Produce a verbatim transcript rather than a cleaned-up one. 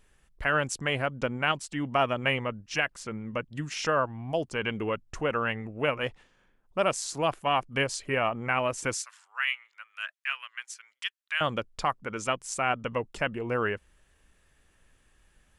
Parents may have denounced you by the name of Jackson, but you sure molted into a twittering Willie. Let us slough off this here analysis of rain and the elements and get down to talk that is outside the vocabulary of